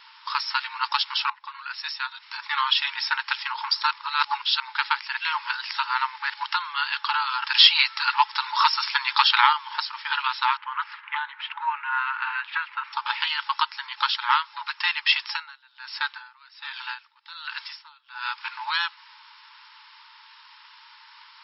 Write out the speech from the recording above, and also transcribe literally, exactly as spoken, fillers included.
خاصة لمناقشة مشروع القانون الأساسي عدد اثنين وعشرين لسنة ألفين وخمسة عشر. قال منشر مكافحة اليوم الأعلام تم إقرار ترشيد الوقت المخصص للنقاش العام وحصره في أربع ساعات ونصف، يعني باش تكون جلسة صباحية فقط للنقاش العام، وبالتالي باش يتسنى للسادة رؤساء الكتل الاتصال بالنواب